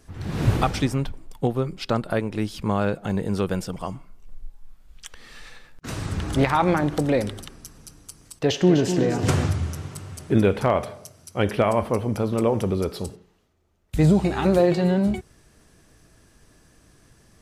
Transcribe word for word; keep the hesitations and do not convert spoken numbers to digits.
Abschließend, Uwe, stand eigentlich mal eine Insolvenz im Raum? Wir haben ein Problem. Der Stuhl ist leer. In der Tat. Ein klarer Fall von personeller Unterbesetzung. Wir suchen Anwältinnen.